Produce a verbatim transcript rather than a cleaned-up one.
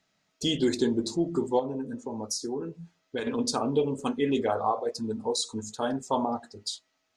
Die durch den Betrug gewonnenen Informationen werden unter anderem von illegal arbeitenden Auskunfteien vermarktet.